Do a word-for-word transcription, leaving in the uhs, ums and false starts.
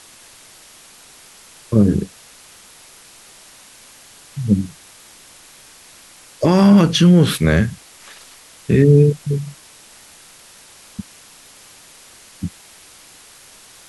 はい。うん。ああ、地方ですね。ええ、